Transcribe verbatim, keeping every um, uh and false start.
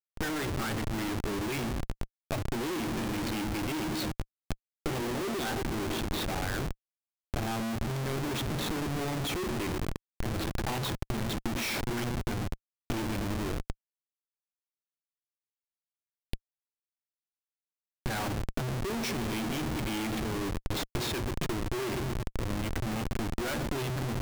very high degree of belief, of belief in these E P Ds. For the low lat sire, um, you know, there's considerable uncertainty. And as a consequence, we shrink them even more. Now, unfortunately, E P Ds are specific to a breed. And you cannot directly